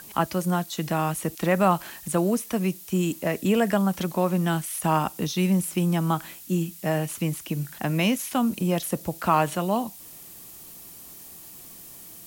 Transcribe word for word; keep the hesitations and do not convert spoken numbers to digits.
a to znači da se treba zaustaviti ilegalna trgovina sa živim svinjama i svinjskim mesom, jer se pokazalo